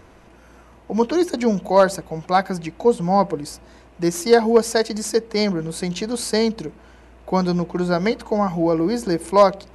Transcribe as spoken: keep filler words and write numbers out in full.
O motorista de um Corsa com placas de Cosmópolis descia a rua sete de setembro, no sentido centro, quando no cruzamento com a rua Luiz Lefloc,